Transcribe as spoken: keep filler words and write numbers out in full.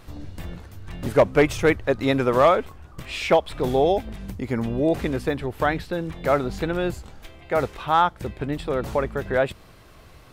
You've got Beach Street at the end of the road, shops galore. You can walk into central Frankston, go to the cinemas, go to Park, the Peninsula Aquatic Recreation.